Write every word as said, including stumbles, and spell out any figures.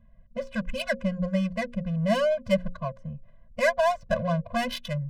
Mister Peterkin believed there could be no difficulty. There was but one question.